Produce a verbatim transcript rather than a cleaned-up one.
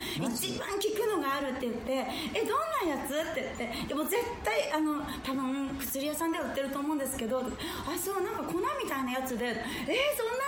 一番効くのがあるって言って、えどんなやつって言って、でも絶対あの多分薬屋さんでは売ってると思うんですけど、あそうなんか粉みたいなやつで、えー、そんな